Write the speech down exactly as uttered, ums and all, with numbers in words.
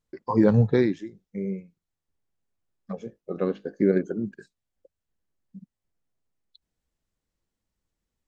Hoy dan un K, sí. Y, no sé, otra perspectiva diferente.